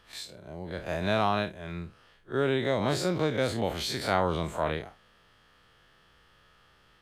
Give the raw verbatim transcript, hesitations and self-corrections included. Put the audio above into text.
And we got a net on it, and we're ready to go. My son played basketball for six hours on Friday.